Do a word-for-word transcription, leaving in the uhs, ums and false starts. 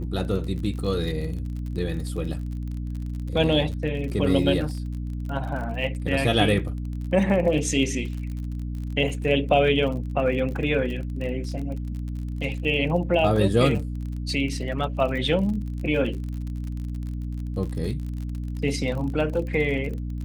Un plato típico de, de Venezuela. Bueno, eh, este, por lo menos. Ajá, este. Que no sea aquí. La arepa. Sí, sí. Este, el pabellón, pabellón criollo, le dicen. Este es un plato. Pabellón. Que, sí, se llama pabellón criollo. Ok. Sí, sí, es un plato que